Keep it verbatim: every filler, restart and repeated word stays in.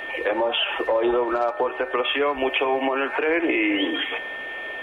Hemos oído una fuerte explosión, mucho humo en el tren y